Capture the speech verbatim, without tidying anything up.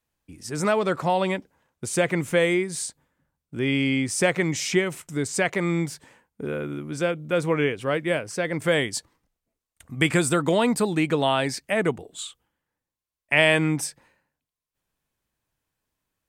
Isn't that what they're calling it? The second phase, the second shift, the second, uh, is that, that's what it is, right? Yeah, second phase. Because they're going to legalize edibles. And